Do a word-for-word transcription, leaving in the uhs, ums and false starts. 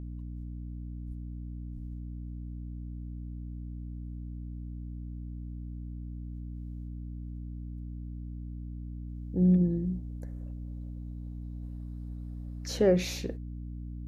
嗯，确实。